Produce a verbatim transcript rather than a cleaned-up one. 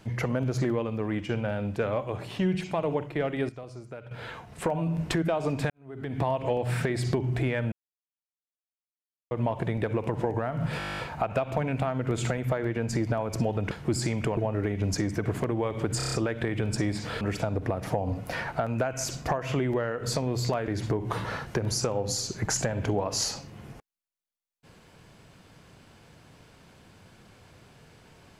tremendously well in the region, and uh, a huge part of what K R D S does is that from two thousand ten we've been part of Facebook P M marketing developer program. At that point in time it was twenty-five agencies. Now it's more than who seem to two hundred agencies. They prefer to work with select agencies to understand the platform, and that's partially where some of the slides Facebook themselves extend to us.